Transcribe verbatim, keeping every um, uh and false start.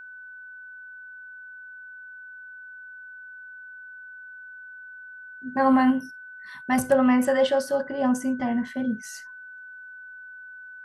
Pelo menos, mas pelo menos você deixou sua criança interna feliz.